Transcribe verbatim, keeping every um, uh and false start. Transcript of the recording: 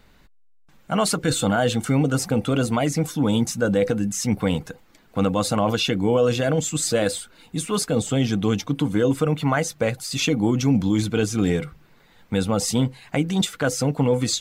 A nossa personagem foi uma das cantoras mais influentes da década de cinquenta. Quando a bossa nova chegou, ela já era um sucesso, e suas canções de dor de cotovelo foram o que mais perto se chegou de um blues brasileiro. Mesmo assim, a identificação com o novo estilo